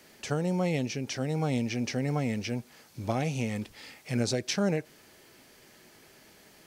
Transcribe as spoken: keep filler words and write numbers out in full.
turning my engine, turning my engine, turning my engine by hand, and as I turn it,